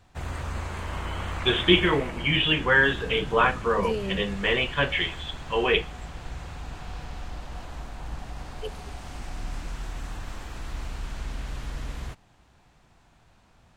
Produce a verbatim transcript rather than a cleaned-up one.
The speaker usually wears a black robe, ji. and in many countries... Oh, wait.